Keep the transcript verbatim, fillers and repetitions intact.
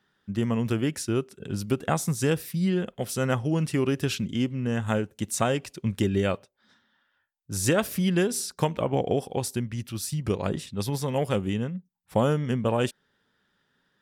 in dem man unterwegs ist, es wird erstens sehr viel auf seiner hohen theoretischen Ebene halt gezeigt und gelehrt. Sehr vieles kommt aber auch aus dem B zwei C-Bereich, das muss man auch erwähnen, vor allem im Bereich